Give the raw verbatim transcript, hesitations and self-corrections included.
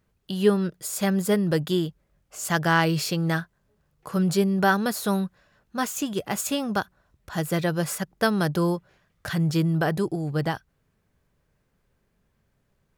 ꯌꯨꯝ ꯁꯦꯝꯖꯟꯕꯒꯤ ꯁꯒꯥꯏꯁꯤꯡꯅ ꯈꯨꯝꯖꯤꯟꯕ ꯑꯃꯁꯨꯡ ꯃꯁꯤꯒꯤ ꯑꯁꯦꯡꯕ ꯐꯖꯔꯕ ꯁꯛꯇꯝ ꯑꯗꯨ ꯈꯟꯖꯤꯟꯕ ꯑꯗꯨ ꯎꯕꯗ